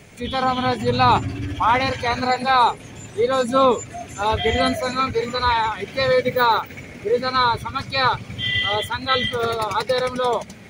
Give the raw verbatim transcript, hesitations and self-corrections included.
సీతారామరాజు జిల్లా పాడేరు కేంద్రంగా ఈరోజు గిరిజన సంఘం, గిరిజన ఐక్య వేదిక, గిరిజన సమాఖ్య సంఘాల ఆధ్వర్యంలో